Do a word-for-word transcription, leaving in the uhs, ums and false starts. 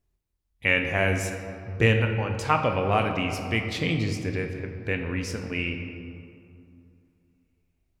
and has been on top of a lot of these big changes that have been recently